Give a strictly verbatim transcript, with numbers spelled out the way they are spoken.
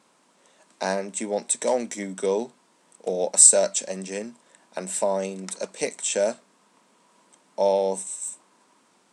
and you want to go on Google or a search engine and find a picture of